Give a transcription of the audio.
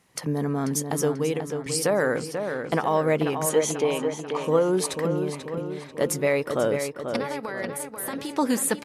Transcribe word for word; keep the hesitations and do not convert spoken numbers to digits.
to minimums as a way to preserve an already existing closed community that's very close. In other words, some people who support